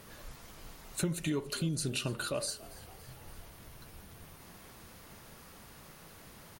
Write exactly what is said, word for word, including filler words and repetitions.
Fünf Dioptrien sind schon krass.